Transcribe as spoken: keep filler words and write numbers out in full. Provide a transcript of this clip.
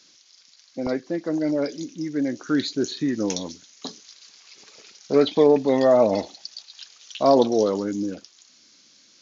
And I think I'm going to e even increase this heat a little bit. So let's put a little bit of olive, olive oil in there.